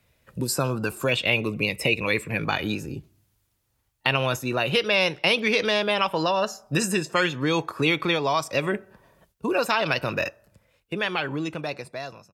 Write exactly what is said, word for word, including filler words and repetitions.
with some of the fresh angles being taken away from him by Easy. I don't want to see like Hitman, angry Hitman man off a loss. This is his first real clear, clear loss ever. Who knows how he might come back? Hitman might really come back and spaz on something.